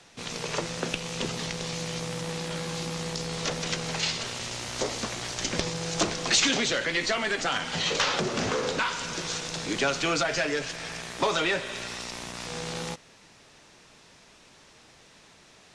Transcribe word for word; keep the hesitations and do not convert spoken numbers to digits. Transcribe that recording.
Excuse me, sir. Can you tell me the time? Now, you just do as I tell you. Both of you.